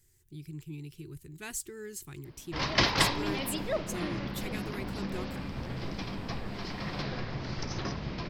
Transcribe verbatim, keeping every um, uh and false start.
You can communicate with investors, find your team of experts. So check out the right club dot com.